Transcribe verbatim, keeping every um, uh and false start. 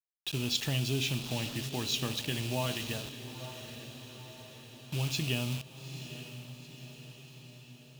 to this transition point before it starts getting wide again. Once again,